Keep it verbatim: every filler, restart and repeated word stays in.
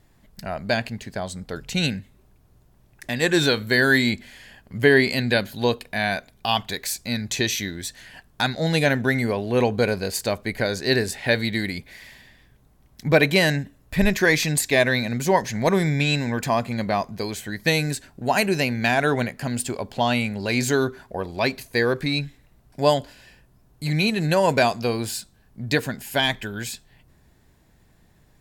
uh, back in two thousand thirteen. And it is a very, very in-depth look at optics in tissues. I'm only going to bring you a little bit of this stuff because it is heavy duty. But again, penetration, scattering, and absorption. What do we mean when we're talking about those three things? Why do they matter when it comes to applying laser or light therapy? Well, you need to know about those different factors